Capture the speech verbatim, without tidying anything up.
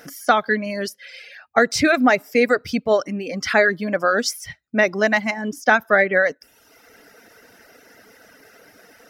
soccer news, are two of my favorite people in the entire universe. Meg Linehan, staff writer at